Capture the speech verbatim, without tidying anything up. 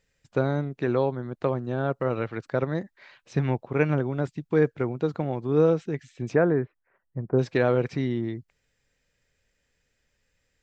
están, que luego me meto a bañar para refrescarme, se me ocurren algunos tipos de preguntas como dudas existenciales. Entonces quería ver si